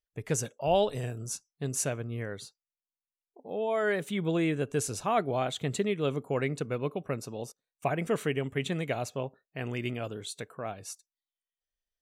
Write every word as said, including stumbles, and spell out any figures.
because it all ends in seven years. Or if you believe that this is hogwash, continue to live according to biblical principles, fighting for freedom, preaching the gospel, and leading others to Christ.